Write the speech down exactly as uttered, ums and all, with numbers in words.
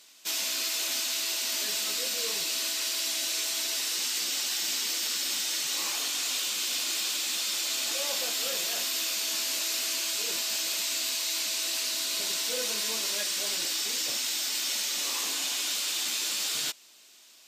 Could have been doing the next one in the steeper.